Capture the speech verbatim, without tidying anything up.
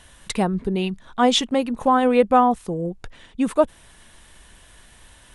company. I should make inquiry at Barthorpe. You've got